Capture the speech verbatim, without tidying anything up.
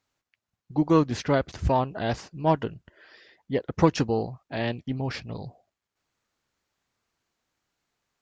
Google describes the font as "modern, yet approachable and emotional".